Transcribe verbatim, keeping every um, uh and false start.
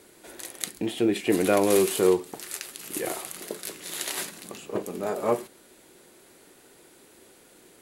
instantly stream and download, so yeah. Let's open that up.